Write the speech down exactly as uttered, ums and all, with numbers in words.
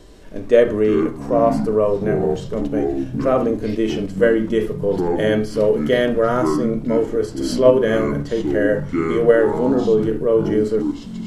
and debris across the road network, which is going to make travelling conditions very difficult. And so again, we're asking motorists to slow down and take care, be aware of vulnerable road users.